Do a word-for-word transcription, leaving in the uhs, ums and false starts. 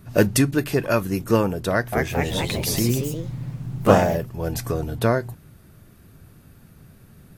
a duplicate of the glow-in-the-dark version, as you can see, but one's glow-in-the-dark,